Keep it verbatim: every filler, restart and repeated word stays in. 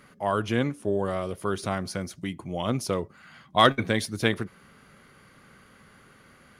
Arjun for uh, the first time since week one. So, Arjun, thanks for the tank for.